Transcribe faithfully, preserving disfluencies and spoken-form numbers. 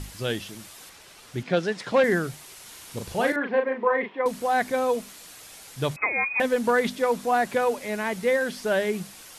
because it's clear the players have embraced Joe Flacco, the f- have embraced Joe Flacco, and I dare say